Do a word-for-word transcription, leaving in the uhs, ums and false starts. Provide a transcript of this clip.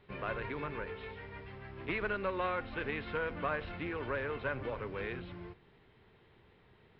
by the human race. Even in the large cities served by steel rails and waterways,